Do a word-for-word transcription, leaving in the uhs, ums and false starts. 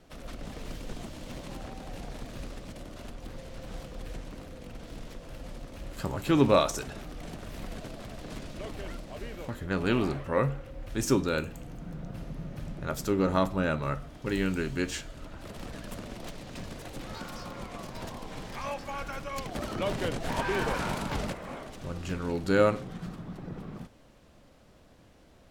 Come on, kill the bastard. Fucking hell, he was a pro. He's still dead. And I've still got half my ammo. What are you gonna do, bitch? One general down.